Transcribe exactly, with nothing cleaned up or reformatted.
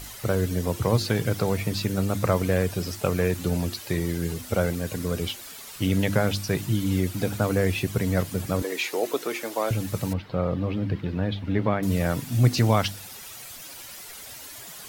Правильные вопросы. Это очень сильно направляет и заставляет думать. Ты правильно это говоришь. И мне кажется, и вдохновляющий пример, вдохновляющий опыт очень важен, потому что нужны такие, знаешь, вливания мотивашки.